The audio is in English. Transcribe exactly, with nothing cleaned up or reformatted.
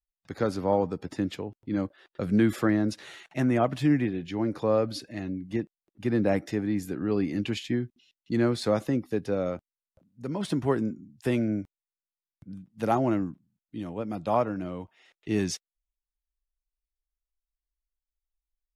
because of all of the potential, you know, of new friends and the opportunity to join clubs and get, get into activities that really interest you, you know? So I think that, uh, the most important thing that I want to, you know, let my daughter know is